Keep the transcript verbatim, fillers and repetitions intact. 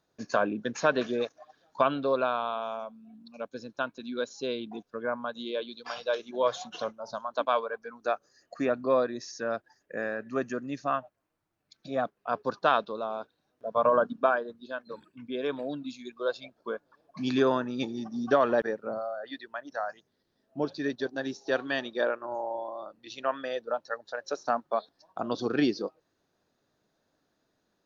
Pensate che quando la mh, rappresentante di U S A I del programma di aiuti umanitari di Washington, Samantha Power, è venuta qui a Goris eh, due giorni fa e ha, ha portato la, la parola di Biden dicendo invieremo undici virgola cinque milioni di dollari per uh, aiuti umanitari, molti dei giornalisti armeni che erano vicino a me durante la conferenza stampa hanno sorriso.